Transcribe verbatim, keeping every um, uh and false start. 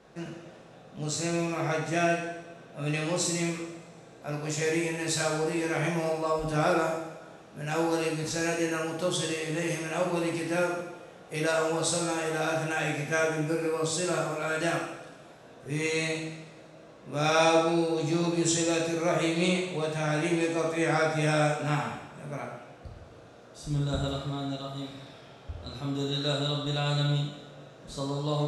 مسلم بن حجاج بن مسلم القشيري النسابوري رحمه الله تعالى من أول بسندنا المتصل إليه من أول كتاب إلى أن وصلنا إلى أثناء كتاب البر والصلة والآداب في باب وجوب صلة الرحم وتعليم قطيعتها. نعم اقرأ. بسم الله الرحمن الرحيم. الحمد لله رب العالمين. صلى الله